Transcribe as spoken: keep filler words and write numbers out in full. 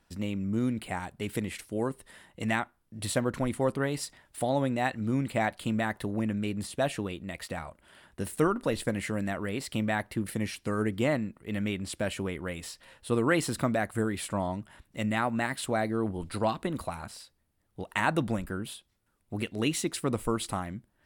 named Mooncat. They finished fourth in that December twenty-fourth race. Following that, Mooncat came back to win a maiden special weight next out. The third place finisher in that race came back to finish third again in a maiden special weight race. So the race has come back very strong, and now Max Swagger will drop in class, will add the blinkers, will get Lasix for the first time,